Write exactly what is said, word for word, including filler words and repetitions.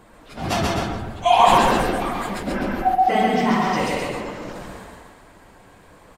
Fantastic.